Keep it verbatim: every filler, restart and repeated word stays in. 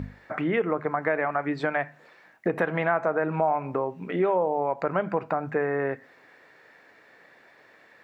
capirlo, che magari ha una visione determinata del mondo. Io, per me è importante